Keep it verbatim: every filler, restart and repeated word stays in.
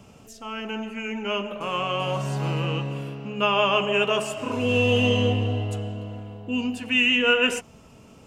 Seinen Jüngern aße, nahm er das Brot, und wie er es